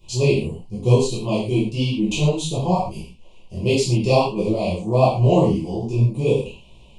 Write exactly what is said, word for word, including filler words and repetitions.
Later, the ghost of my good deed returns to haunt me, and makes me doubt whether I have wrought more evil than good.